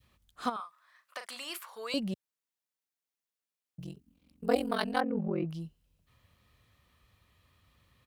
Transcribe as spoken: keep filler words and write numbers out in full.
ਹਾਂ ਤਕਲੀਫ਼ ਹੋਏਗੀ ਬੇਈਮਾਨਾਂ ਨੂੰ ਹੋਏਗੀ।